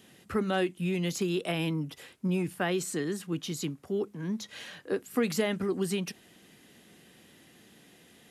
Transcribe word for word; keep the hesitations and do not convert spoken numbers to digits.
promote unity and new faces, which is important. Uh, for example, it was interesting.